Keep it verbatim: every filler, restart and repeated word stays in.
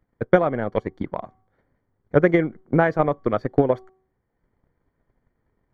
että pelaaminen on tosi kivaa. Jotenkin näin sanottuna se kuulostaa